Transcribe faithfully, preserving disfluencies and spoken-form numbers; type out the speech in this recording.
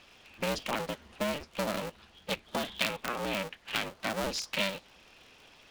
Based on the first one, it was an award and double scale.